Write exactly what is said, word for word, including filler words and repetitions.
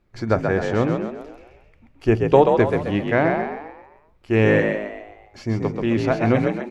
εξήντα θέσεων και τότε βγήκα και συνειδητοποίησα, ενώ